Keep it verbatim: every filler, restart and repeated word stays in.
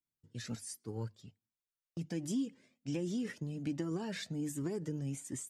і жорстокі. І тоді для їхньої бідолашної зведеної сестри